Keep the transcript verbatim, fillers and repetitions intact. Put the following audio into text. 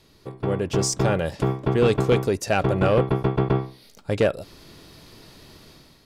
were to just kind of really quickly tap a note, I get